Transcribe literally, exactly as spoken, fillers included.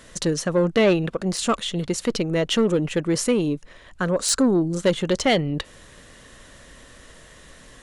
Ministers have ordained what instruction it is fitting their children should receive, and what schools they should attend.